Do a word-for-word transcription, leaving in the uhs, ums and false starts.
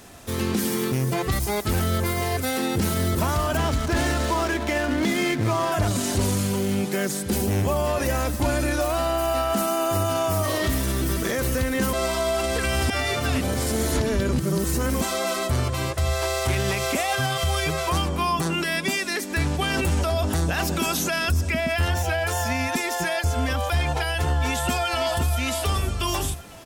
Ahora sé por qué mi corazón nunca estuvo de acuerdo. Me tenía pero sano. Que le queda muy poco de vida este cuento. Las cosas que